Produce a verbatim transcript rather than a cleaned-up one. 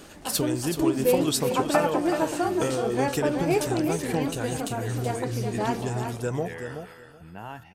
qui sont réalisés pour les défenses de ceinture. Alors, euh, donc elle est vainqueur en carrière, qui est bien évidemment.